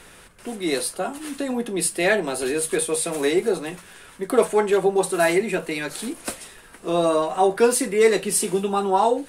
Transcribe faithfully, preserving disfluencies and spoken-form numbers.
português, tá? Não tem muito mistério, mas às vezes as pessoas são leigas, né? O microfone já vou mostrar ele, já tenho aqui. Uh, alcance dele aqui, segundo o manual,